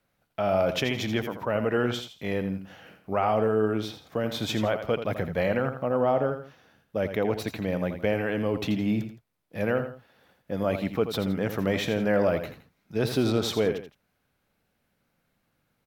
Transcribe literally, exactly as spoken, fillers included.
uh, changing different parameters in routers. For instance, you might put like a banner on a router, like uh, what's the command, like banner M O T D, enter, and like you put some information in there like, this is a switch.